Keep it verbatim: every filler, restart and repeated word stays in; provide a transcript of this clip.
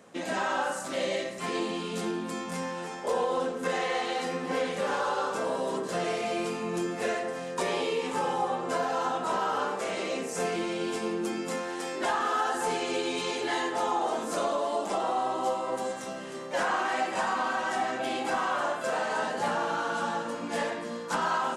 Das mit Wien und wenn Peter und trinken, wie wunderbar geht's ihm. Da singen und so hoch, dein Heimat verlangen.